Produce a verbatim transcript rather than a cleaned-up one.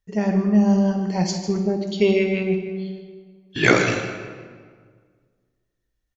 درونم دستور داد که لال